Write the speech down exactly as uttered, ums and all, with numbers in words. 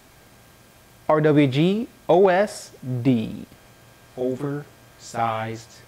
R W G O S D. Oversized